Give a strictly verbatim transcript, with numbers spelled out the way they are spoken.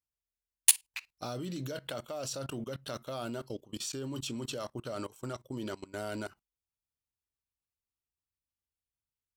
abiri gattako asatu gattako ana okubiseemu kimu kyakutaano ofuna kkumi na munaana.